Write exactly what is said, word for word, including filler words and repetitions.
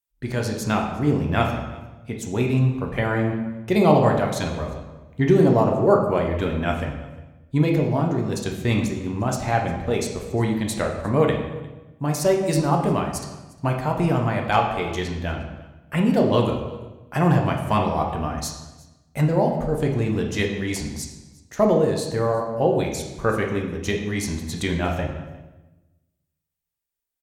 Because it's not really nothing. It's waiting, preparing, getting all of our ducks in a row. You're doing a lot of work while you're doing nothing. You make a laundry list of things that you must have in place before you can start promoting. My site isn't optimized. My copy on my About page isn't done. I need a logo. I don't have my funnel optimized. And they're all perfectly legit reasons. Trouble is, there are always perfectly legit reasons to do nothing.